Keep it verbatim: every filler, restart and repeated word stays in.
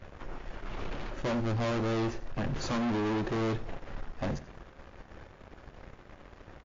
from the holidays, and the songs are really good, and it's